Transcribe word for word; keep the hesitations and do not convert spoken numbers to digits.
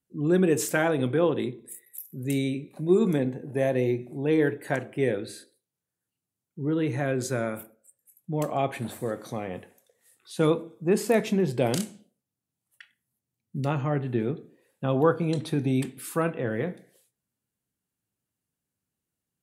limited styling ability, the movement that a layered cut gives really has uh, more options for a client. So this section is done. Not hard to do. Now working into the front area.